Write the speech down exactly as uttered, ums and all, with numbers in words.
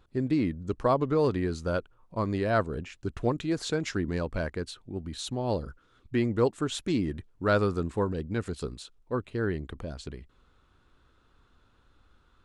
Indeed, the probability is that, on the average, the twentieth century mail packets will be smaller, being built for speed rather than for magnificence or carrying capacity.